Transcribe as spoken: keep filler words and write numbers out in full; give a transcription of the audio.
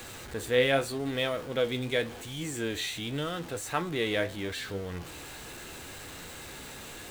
Das wäre ja so mehr oder weniger diese Schiene. Das haben wir ja hier schon.